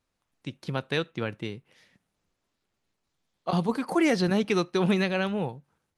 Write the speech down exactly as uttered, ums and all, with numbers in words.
って決まったよって言われて、あ、僕コリアじゃないけどって思いながらも、